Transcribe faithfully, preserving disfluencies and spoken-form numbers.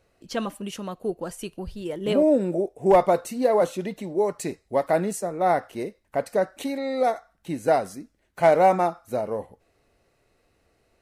cha mafundisho makuu kwa siku hii ya leo. Mungu huwapatia washiriki wote wa kanisa lake katika kila kizazi karama za Roho.